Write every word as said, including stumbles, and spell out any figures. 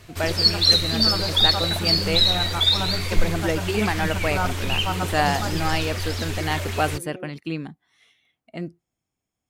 Me parece muy impresionante porque está consciente que, por ejemplo, el clima no lo puede controlar. O sea, no hay absolutamente nada que puedas hacer con el clima. En-